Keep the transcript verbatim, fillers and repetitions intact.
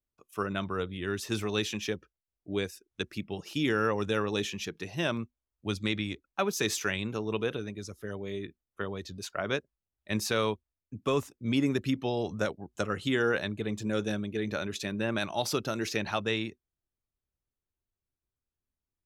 for a number of years, his relationship with the people here, or their relationship to him, was maybe, I would say, strained a little bit, I think is a fair way fair way to describe it. And so both meeting the people that that are here and getting to know them and getting to understand them, and also to understand how they